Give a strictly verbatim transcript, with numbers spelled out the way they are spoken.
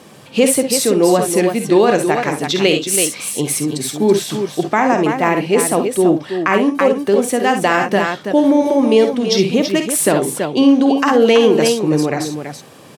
recepcionou as servidoras da Casa de Leite. Em seu discurso, o parlamentar ressaltou a importância da data como um momento de reflexão, indo além das comemorações.